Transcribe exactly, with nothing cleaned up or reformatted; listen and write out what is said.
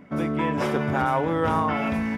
begins to power on.